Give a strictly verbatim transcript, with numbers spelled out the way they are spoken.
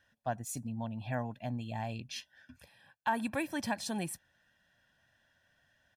by the Sydney Morning Herald and The Age. Uh, you briefly touched on this